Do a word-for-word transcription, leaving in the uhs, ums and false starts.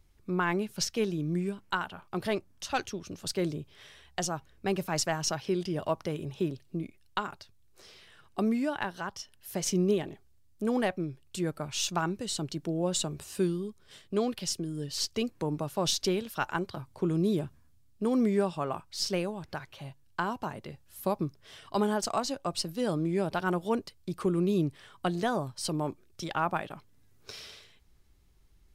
mange forskellige myrarter. Omkring tolv tusind forskellige. Altså, man kan faktisk være så heldig at opdage en helt ny art. Og myrer er ret fascinerende. Nogle af dem dyrker svampe, som de bruger som føde. Nogle kan smide stinkbomber for at stjæle fra andre kolonier. Nogle myrer holder slaver, der kan arbejde for dem. Og man har altså også observeret myrer, der render rundt i kolonien og lader, som om de arbejder.